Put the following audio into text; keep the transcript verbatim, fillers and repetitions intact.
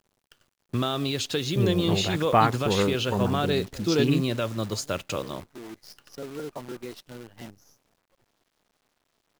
Mam jeszcze zimne mięsiwo i dwa świeże homary, które mi niedawno dostarczono.